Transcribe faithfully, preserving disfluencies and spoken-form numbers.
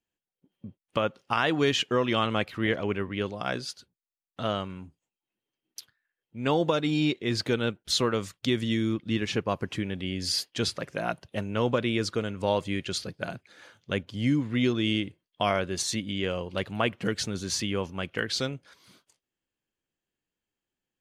but I wish early on in my career I would have realized um, nobody is going to sort of give you leadership opportunities just like that. And nobody is going to involve you just like that. Like, you really are the C E O. Like, Mike Dirksen is the C E O of Mike Dirksen.